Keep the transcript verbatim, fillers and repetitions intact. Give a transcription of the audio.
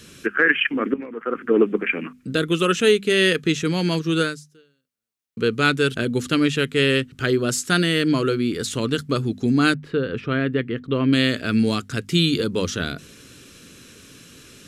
به خیرش مردم را به طرف دولت بکشانه. در گزارش‌هایی که پیش ما موجود است به بدر گفته میشه که پیوستن مولوی صادق به حکومت شاید یک اقدام موقتی باشه.